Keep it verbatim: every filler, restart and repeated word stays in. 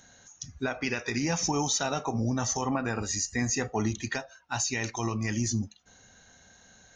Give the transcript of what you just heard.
La piratería fue usada como una forma de resistencia política hacia el colonialismo.